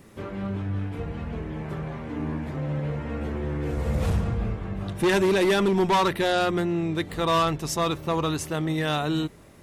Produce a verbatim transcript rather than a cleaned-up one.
في هذه الأيام المباركة من ذكرى انتصار الثورة الإسلامية